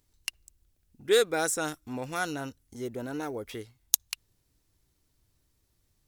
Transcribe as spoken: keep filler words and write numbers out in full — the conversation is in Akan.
Du ebiasa mmɔho anan yɛ aduanan awɔtwe.